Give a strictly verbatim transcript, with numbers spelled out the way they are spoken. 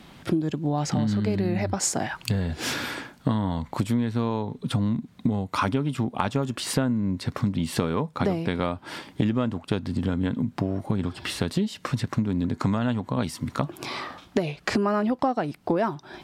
분들을 모아서 음. 소개를 해봤어요. 네. 어, 그 중에서 정, 뭐 가격이 조, 아주 아주 비싼 제품도 있어요. 가격대가 네. 일반 독자들이라면 뭐가 이렇게 비싸지 싶은 제품도 있는데 그만한 효과가 있습니까? 네, 그만한 효과가 있고요.